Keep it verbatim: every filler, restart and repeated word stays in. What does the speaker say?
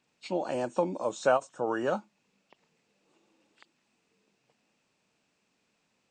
National anthem of South Korea.